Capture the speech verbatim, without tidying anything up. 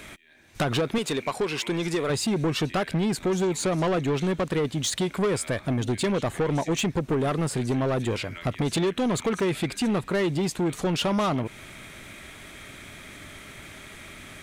Также отметили, похоже, что нигде в России больше так не используются молодежные патриотические квесты, а между тем эта форма очень популярна среди молодежи. Отметили то, насколько эффективно в крае действует фонд шаманов.